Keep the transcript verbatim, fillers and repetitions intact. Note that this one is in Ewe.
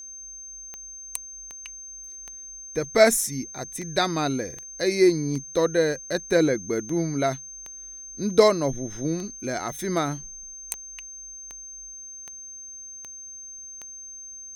Teƒe si ati dama le eye nyi tɔ ɖe ete le gbe ɖum la, ŋdɔ nɔ ŋuŋum le afi ma.